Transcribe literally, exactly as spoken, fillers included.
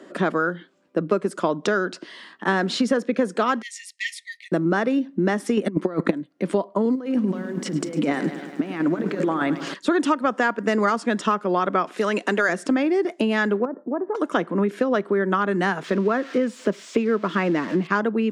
cover. The book is called Dirt. Um, she says, because God does his best work in the muddy, messy, and broken, if we'll only learn to dig in. Man, what a good line. So we're going to talk about that, but then we're also going to talk a lot about feeling underestimated and what, what does that look like when we feel like we're not enough, and what is the fear behind that, and how do we